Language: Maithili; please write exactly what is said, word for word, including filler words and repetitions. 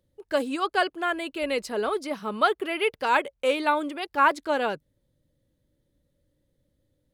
कहियो कल्पना नहि कयने छलहुँ जे हमर क्रेडिट कार्ड एहि लाउंजमे काज करत!